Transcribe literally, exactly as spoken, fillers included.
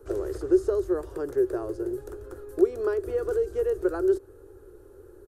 Anyway, so this sells for a hundred thousand. We might be able to get it, but I'm just